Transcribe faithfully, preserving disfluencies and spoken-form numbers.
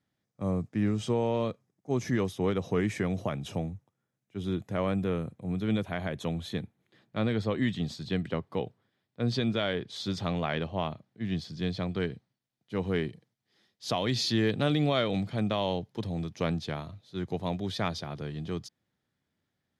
呃，比如说过去有所谓的回旋缓冲，就是台湾的我们这边的台海中线，那那个时候预警时间比较够，但是现在时常来的话，预警时间相对就会少一些。那另外我们看到不同的专家是国防部下辖的研究